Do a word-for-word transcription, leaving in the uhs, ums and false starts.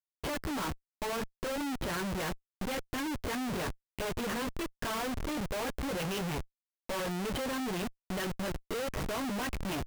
चकमा और तोंगचांग्या या तंगचांग्या ऐतिहासिक काल से बौद्ध रहे हैं और मिजोरम में लगभग एक सौ मठ हैं।